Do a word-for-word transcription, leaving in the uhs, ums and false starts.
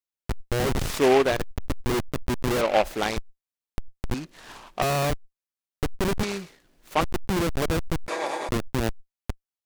more so that we are offline. Uh, it will be fun to see what